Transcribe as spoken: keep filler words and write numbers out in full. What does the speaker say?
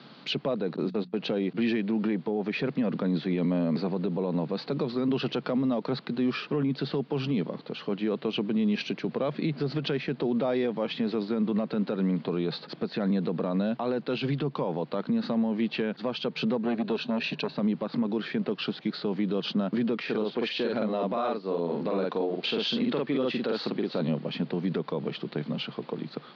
przypadek. Zazwyczaj bliżej drugiej połowy sierpnia organizujemy zawody balonowe z tego względu, że czekamy na okres, kiedy już rolnicy są po żniwach. Też chodzi o to, żeby nie niszczyć upraw i zazwyczaj się to udaje właśnie ze względu na ten termin, który jest specjalnie dobrany, ale też widokowo, tak niesamowicie, zwłaszcza przy dobrej widoczności, czasami pasma gór świętokrzyskich są widoczne. Widok się rozpościera na bardzo daleką przestrzeń i to piloci też sobie cenią właśnie tą widokowość tutaj w naszych okolicach.